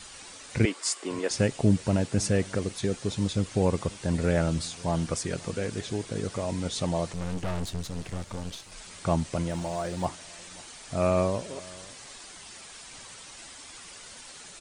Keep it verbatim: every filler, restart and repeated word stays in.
Rich-Team ja se kumppaneiden seikkailut sijoittuu semmoisen Forgotten Realms-fantasiatodellisuuteen, joka on myös samalla tämmöinen Dungeons and Dragons-kampanjamaailma. Uh,